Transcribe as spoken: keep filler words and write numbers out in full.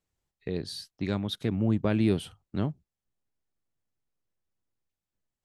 es, digamos que muy valioso, ¿no?